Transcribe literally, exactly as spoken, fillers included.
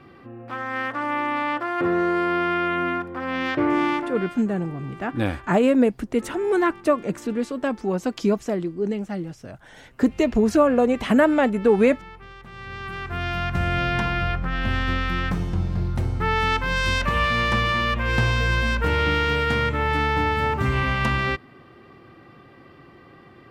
조를 푼다는 겁니다. 네. 아이엠에프 때 천문학적 액수를 쏟아부어서 기업 살리고 은행 살렸어요. 그때 보수 언론이 단 한마디도 왜